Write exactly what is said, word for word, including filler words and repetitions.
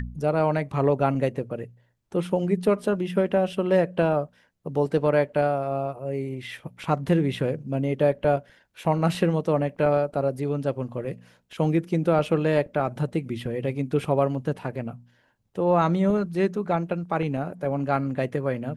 যারা অনেক ভালো গান গাইতে পারে। তো সঙ্গীত চর্চার বিষয়টা আসলে একটা, বলতে পারো একটা আহ, এই স- সাধ্যের বিষয়, মানে এটা একটা সন্ন্যাসের মতো অনেকটা তারা জীবনযাপন করে। সঙ্গীত কিন্তু আসলে একটা আধ্যাত্মিক বিষয়, এটা কিন্তু সবার মধ্যে থাকে না। তো আমিও যেহেতু গান টান পারি না, তেমন গান গাইতে পারি না,